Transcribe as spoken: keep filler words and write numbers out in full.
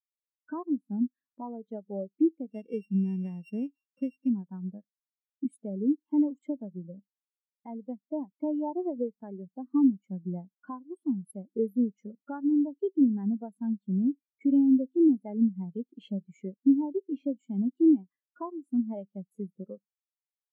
Karlson balaca boy, bir qədər özündən razı, keskin adamdır. Üstəlik, hələ uça da bilir. Əlbəttə, təyyarə və vertolyotda hamı uça bilər. Karlson isə özü uçur. Qarnındakı düyməni basan kimi kürəyindəki məzəli mühərrik işə düşür. Mühərrik işə düşənə kimi Karlson hərəkətsiz durur.